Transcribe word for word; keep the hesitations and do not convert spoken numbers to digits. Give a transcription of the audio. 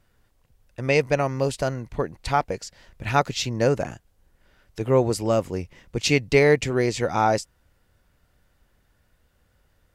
It may have been on most unimportant topics, but how could she know that? The girl was lovely, but she had dared to raise her eyes